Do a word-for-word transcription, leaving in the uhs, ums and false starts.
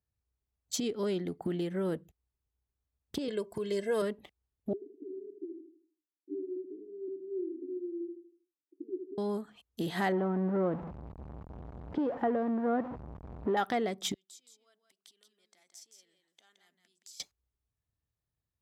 ci o i Lukuli road. Ki i Lukuli road o i Halon road. Ki i Halon road loke lacuc ci wot pi kilomita acel dong abic.